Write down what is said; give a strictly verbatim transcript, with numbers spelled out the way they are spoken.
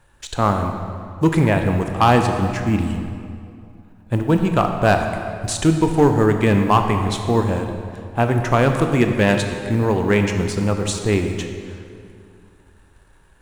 time, looking at him with eyes of entreaty. And when he got back and stood before her again mopping his forehead, having triumphantly advanced the funeral arrangements another stage,